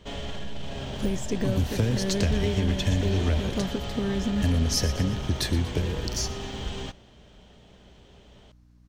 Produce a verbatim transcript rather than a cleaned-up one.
Place to go on the first day he returned to the road, and on the second the two birds.